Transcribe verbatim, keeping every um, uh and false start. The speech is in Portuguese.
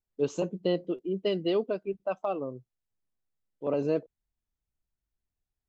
Eu sempre tento entender o que é que ele está falando. Por exemplo,